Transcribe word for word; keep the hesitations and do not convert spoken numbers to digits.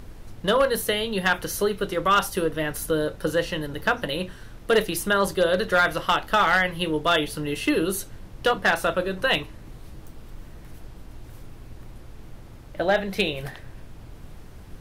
No one is saying you have to sleep with your boss to advance the position in the company, but if he smells good, drives a hot car, and he will buy you some new shoes, don't pass up a good thing. eleven.